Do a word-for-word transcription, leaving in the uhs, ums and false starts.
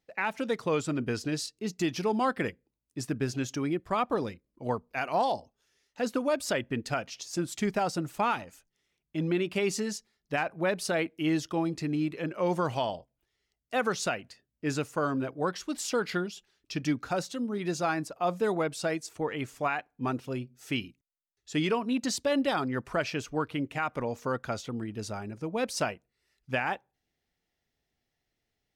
After they close on the business is digital marketing. Is the business doing it properly or at all? Has the website been touched since two thousand five? In many cases, that website is going to need an overhaul. Eversight is a firm that works with searchers to do custom redesigns of their websites for a flat monthly fee. So you don't need to spend down your precious working capital for a custom redesign of the website. That